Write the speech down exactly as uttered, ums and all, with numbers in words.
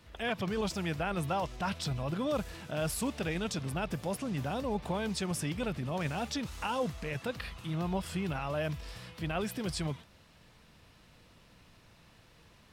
E pa Miloš nam je danas dao tačan odgovor. E, sutra, inače, da znate, poslednji dan u kojem ćemo se igrati na ovaj način, a u petak imamo finale. Finalistima ćemo